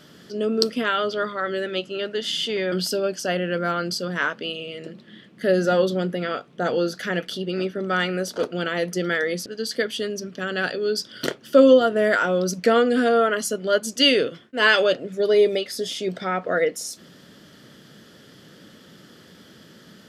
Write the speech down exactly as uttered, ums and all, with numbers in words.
No moo cows are harmed in the making of this shoe. I'm so excited about and so happy, and because that was one thing I, that was kind of keeping me from buying this, but when I did my research, the descriptions, and found out it was faux leather, I was gung-ho, and I said, let's do. That what really makes the shoe pop are its